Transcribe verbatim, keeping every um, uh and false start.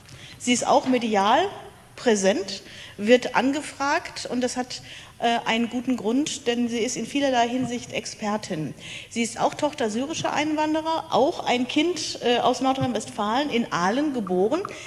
Sie ist auch medial präsent, wird angefragt und das hat äh, einen guten Grund, denn sie ist in vielerlei Hinsicht Expertin. Sie ist auch Tochter syrischer Einwanderer, auch ein Kind äh, aus Nordrhein-Westfalen in Aalen geboren.